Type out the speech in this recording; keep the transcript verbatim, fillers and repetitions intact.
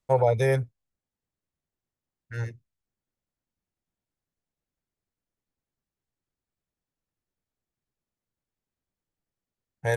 وبعدين. مم. حلو.